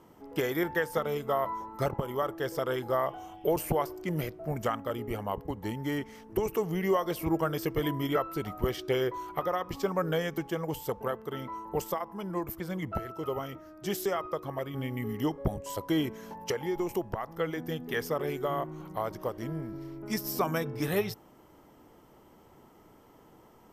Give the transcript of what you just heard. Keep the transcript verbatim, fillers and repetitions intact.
Career कैसा रहेगा, घर परिवार कैसा रहेगा और स्वास्थ्य की महत्वपूर्ण जानकारी भी हम आपको देंगे। दोस्तों, वीडियो आगे शुरू करने से पहले मेरी आपसे रिक्वेस्ट है, अगर आप इस चैनल पर नए हैं तो चैनल को सब्सक्राइब करें और साथ में नोटिफिकेशन की बेल को दबाएं, जिससे आप तक हमारी नई नई वीडियो पहुंच सके। चलिए दोस्तों, बात कर लेते हैं कैसा रहेगा आज का दिन। इस समय गृह